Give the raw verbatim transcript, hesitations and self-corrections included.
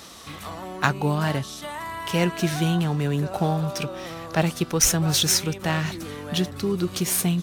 Agora, quero que venha ao meu encontro para que possamos desfrutar de tudo que sempre